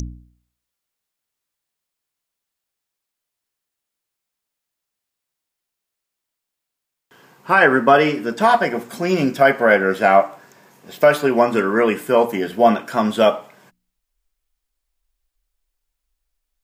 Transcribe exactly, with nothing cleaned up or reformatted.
Hi everybody. The topic of cleaning typewriters out, especially ones that are really filthy, is one that comes up